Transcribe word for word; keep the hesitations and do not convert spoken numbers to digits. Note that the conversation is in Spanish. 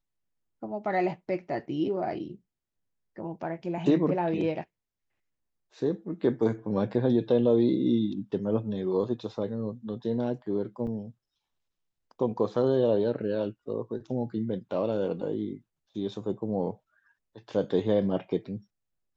como para la expectativa y como para que la Sí, gente la porque, viera. sí, porque pues por más que esa yo también la vi y el tema de los negocios y todo eso no, no tiene nada que ver con, con cosas de la vida real, todo fue como que inventado la verdad y sí, eso fue como estrategia de marketing.